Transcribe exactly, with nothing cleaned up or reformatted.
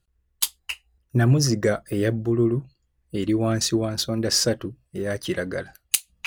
Nnamuziga eya bbululu eri wansi wa nsonda ssatu eya kiragala.